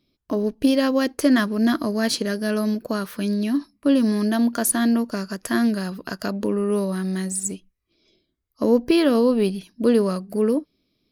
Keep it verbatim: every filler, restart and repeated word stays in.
Obupiira bwa ttena buna obwa kiragala omukwafu ennyo buli munda mu kasanduuko akatangaavu aka bbululu ow'amazzi. Obupiira obubiri buli waggulu